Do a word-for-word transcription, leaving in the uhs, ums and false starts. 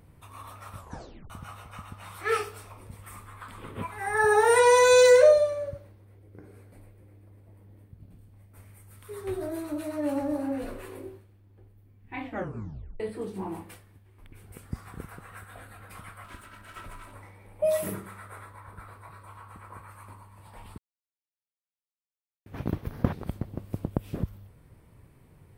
Jesus, Mama.